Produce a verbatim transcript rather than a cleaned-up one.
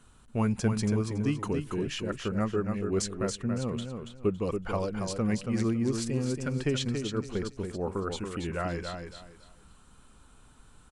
One tempting little decoy fish after another may whisk past her nose, but both palate and stomach easily withstand the temptations that are placed before her defeated eyes.